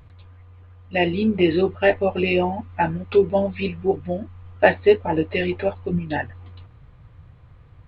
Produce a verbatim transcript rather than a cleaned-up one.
La ligne des Aubrais-Orléans à Montauban-Ville-Bourbon passait par le territoire communal.